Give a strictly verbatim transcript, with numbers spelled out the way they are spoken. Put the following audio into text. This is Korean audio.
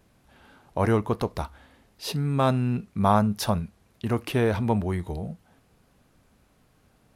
어려울 것도 없다. 십만, 만, 천 이렇게 한번 모이고